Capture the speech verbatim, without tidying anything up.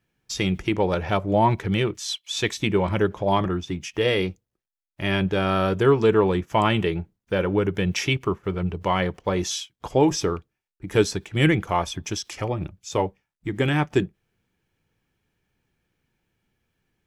seen people that have long commutes, sixty to one hundred kilometers each day, and uh, they're literally finding that it would have been cheaper for them to buy a place closer because the commuting costs are just killing them. So you're going to have to